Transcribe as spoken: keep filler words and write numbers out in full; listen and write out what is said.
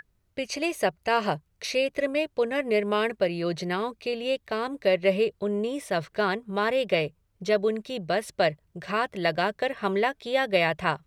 पिछले सप्ताह, क्षेत्र में पुनर्निर्माण परियोजनाओं के लिए काम कर रहे उन्नीस अफ़गान मारे गए, जब उनकी बस पर घात लगाकर हमला किया गया था।